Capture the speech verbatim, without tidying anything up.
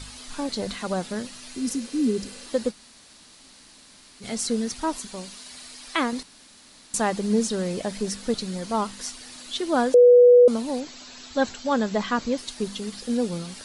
parted, however, it was agreed that the as soon as possible, and, beside the misery of his quitting their box, she was, on the whole, left one of the happiest creatures in the world.